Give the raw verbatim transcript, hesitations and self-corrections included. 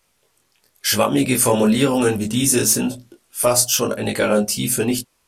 Schwammige Formulierungen wie diese sind fast schon eine Garantie für Nichtbeachtung.